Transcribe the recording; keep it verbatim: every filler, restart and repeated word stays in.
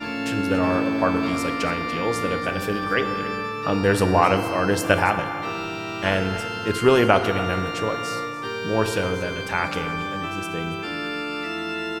that are a part of these like giant deals that have benefited greatly. Um, there's a lot of artists that haven't. And it's really about giving them the choice, more so than attacking an existing